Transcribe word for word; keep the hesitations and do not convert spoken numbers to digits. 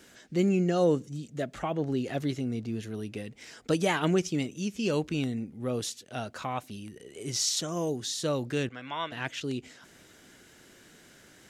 then you know that probably everything they do is really good. But yeah, I'm with you, man. Ethiopian roast uh, coffee is so, so good. My mom actually,